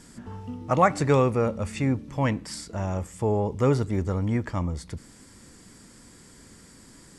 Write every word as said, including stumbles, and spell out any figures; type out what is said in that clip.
I'd like to go over a few points uh, for those of you that are newcomers to